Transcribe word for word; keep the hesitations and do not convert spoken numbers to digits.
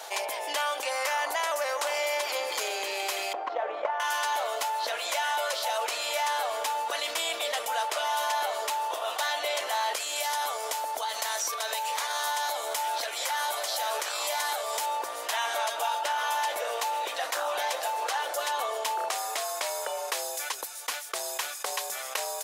naongea na wewe. Shauri yao, shauri yao, shauri yao, kwani mimi nakula kwao, wapambane na hali yao, wanasema wengi hao. Shauri yao, shauri yao, na hapa bado nitakula, nitakula kwao.